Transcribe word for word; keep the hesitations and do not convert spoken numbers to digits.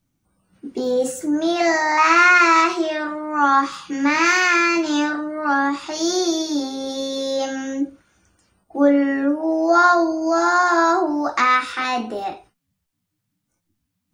Bismillahirrahmanirrahim. Qul huwallahu ahad.